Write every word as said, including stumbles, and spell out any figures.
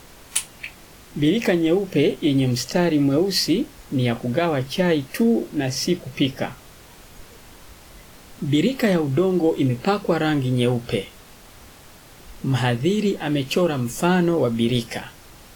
Birika nyeupe yenye mstari mweusi ni ya kugawa chai tu na si kupika. Birika ya udongo imepakwa rangi nyeupe. Mhadhiri amechora mfano wa birika.